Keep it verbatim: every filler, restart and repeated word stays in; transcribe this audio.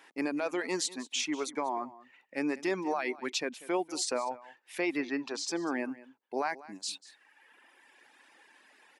In another instant she was gone, and the dim light which had filled the cell faded into Cimmerian blackness.